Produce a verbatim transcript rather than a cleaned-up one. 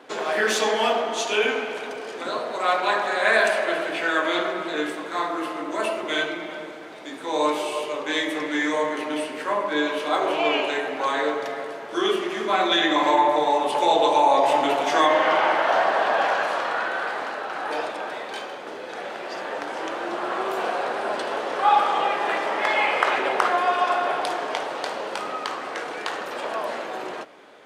I hear someone, Stu? Well, what I'd like to ask, Mister Chairman, is for Congressman Westerman, because uh, being from New York as Mister Trump is, I was a little taken by it. Bruce, would you mind leading a hog call? It's called the Hogs for Mister Trump.